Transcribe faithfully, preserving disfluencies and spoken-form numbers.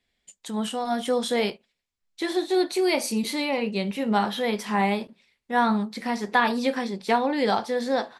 怎么说呢？就所以就是这个就业形势越来越严峻吧，所以才让就开始大一就开始焦虑了，就是